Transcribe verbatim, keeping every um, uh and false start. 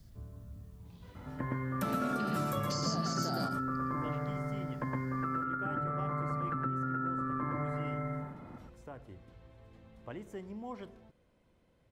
Кстати, полиция не может